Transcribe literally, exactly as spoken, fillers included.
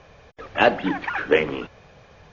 أبي تكفاني